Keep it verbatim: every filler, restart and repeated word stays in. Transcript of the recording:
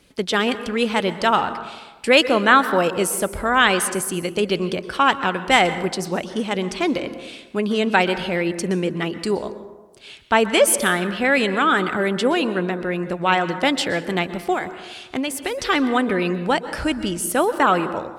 the giant three-headed dog. Draco Malfoy is surprised to see that they didn't get caught out of bed, which is what he had intended when he invited Harry to the midnight duel. By this time, Harry and Ron are enjoying remembering the wild adventure of the night before, and they spend time wondering what could be so valuable